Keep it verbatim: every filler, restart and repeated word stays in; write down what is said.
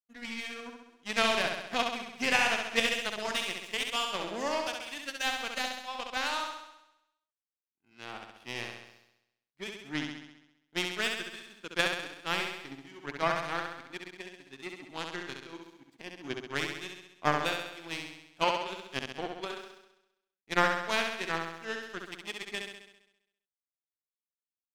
under you, you know, to help you get out of bed in the morning and take on the world? I mean, isn't that what that's all about? Not a chance. Good grief. I mean, friends, if this is the best that science can do regarding our significance, is it any wonder that those who tend to embrace it are left feeling helpless and hopeless? In our quest, in our search for significance,